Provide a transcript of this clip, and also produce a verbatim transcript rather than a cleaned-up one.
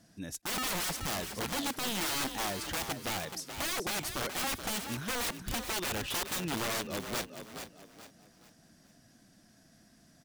I'm your host, Taz, or visit me known as Traffic Vibes. Here we explore everything and highlight the people that are shaping the world of web.